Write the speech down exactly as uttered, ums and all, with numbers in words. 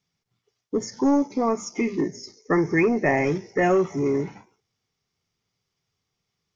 The school draws students from Green Bay, Bellevue,